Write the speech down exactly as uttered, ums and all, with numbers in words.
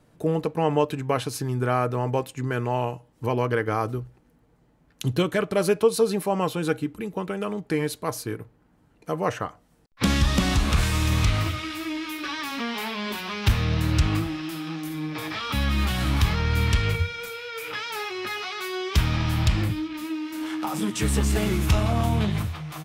conta para uma moto de baixa cilindrada, uma moto de menor valor agregado. Então eu quero trazer todas essas informações aqui. Por enquanto eu ainda não tenho esse parceiro. Eu vou achar. As notícias vêm e vão,